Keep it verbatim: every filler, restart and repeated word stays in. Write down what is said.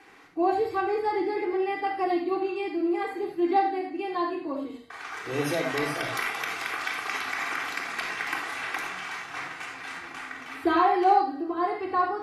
कोशिश हमेशा रिजल्ट मिलने तक करें, क्योंकि ये दुनिया सिर्फ रिजल्ट देखती है, ना कि कोशिश। बेशक बेशक। सारे लोग तुम्हारे पिता को